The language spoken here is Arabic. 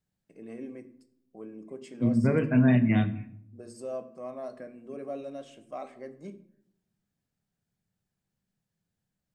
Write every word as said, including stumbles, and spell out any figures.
الهلمت والكوتشي اللي هو من باب السيفتي. الامان يعني. بالظبط، انا كان دوري بقى اللي انا اشرف بقى على الحاجات دي.